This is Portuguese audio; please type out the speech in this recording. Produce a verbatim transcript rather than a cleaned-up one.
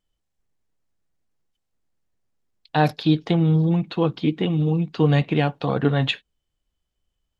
Aqui tem muito, aqui tem muito, né, criatório, né, de